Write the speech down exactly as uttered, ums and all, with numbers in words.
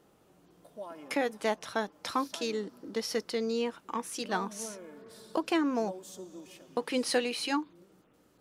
que d'être tranquille, de se tenir en silence. Aucun mot, aucune solution.